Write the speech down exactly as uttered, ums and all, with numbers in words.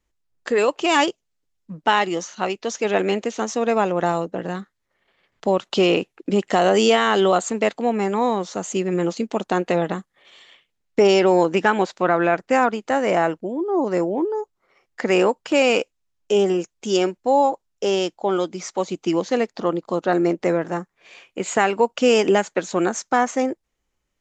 Creo que hay varios hábitos que realmente están sobrevalorados, ¿verdad? Porque de cada día lo hacen ver como menos así, menos importante, ¿verdad? Pero digamos, por hablarte ahorita de alguno o de uno, creo que el tiempo eh, con los dispositivos electrónicos realmente, ¿verdad? Es algo que las personas pasen